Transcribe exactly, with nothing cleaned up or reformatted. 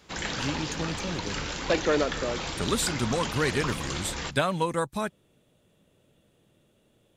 G E twenty twenty did. Thanks very much, guys. To listen to more great interviews, download our podcast.